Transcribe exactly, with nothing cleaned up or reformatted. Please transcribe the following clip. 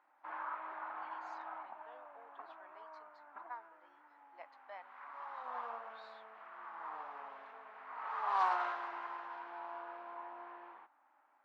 Please, with no orders relating to family, let Ben leave the house.